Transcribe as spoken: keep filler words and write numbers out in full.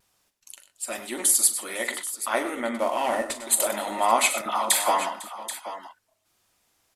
Sein jüngstes Projekt "I Remember Art" ist eine Hommage an Art Farmer.